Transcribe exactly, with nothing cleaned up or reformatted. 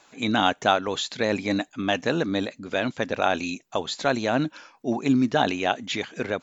Ingħata l-Australian Medal mill-Gvern Federali Awstraljan u l-midalja ġie